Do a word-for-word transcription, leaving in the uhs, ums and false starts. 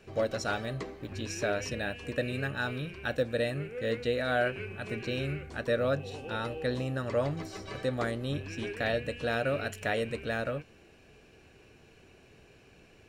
porta sa amin, which is uh, sina Tita Ninang Ami, Ate Bren, Kuya J R, Ate Jane, Ate Rog, Uncle Ninong Roms, Ate Marnie, si Kyle Declaro at Kaya Declaro.